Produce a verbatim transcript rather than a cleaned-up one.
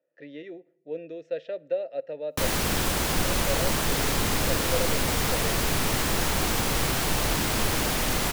ಕ್ರಿಯೆಯು ಒಂದು ಸಶಬ್ದ ಅಥವಾ